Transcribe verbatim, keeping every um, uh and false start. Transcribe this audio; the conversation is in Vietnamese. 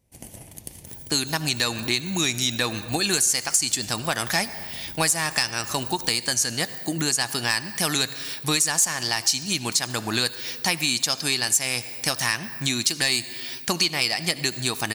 từ năm nghìn đồng đến mười nghìn đồng mỗi lượt xe taxi truyền thống và đón khách. Ngoài ra, cảng hàng không quốc tế Tân Sơn Nhất cũng đưa ra phương án theo lượt với giá sàn là chín nghìn một trăm đồng một lượt thay vì cho thuê làn xe theo tháng như trước đây. Thông tin này đã nhận được nhiều phản ứng.